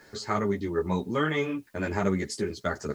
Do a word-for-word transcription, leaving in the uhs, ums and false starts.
How do we do remote learning? And then how do we get students back to the